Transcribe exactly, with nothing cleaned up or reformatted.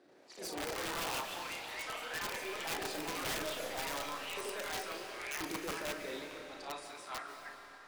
छुट्टी के साथ पचास से साठ रुपये